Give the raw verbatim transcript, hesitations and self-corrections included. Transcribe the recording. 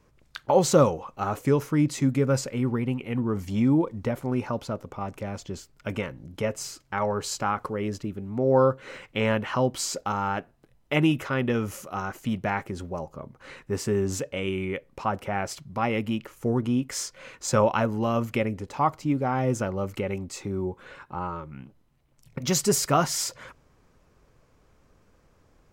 Also, uh, feel free to give us a rating and review. Definitely helps out the podcast. Just, again, gets our stock raised even more and helps uh, any kind of uh, feedback is welcome. This is a podcast by a geek for geeks. So I love getting to talk to you guys. I love getting to um, just discuss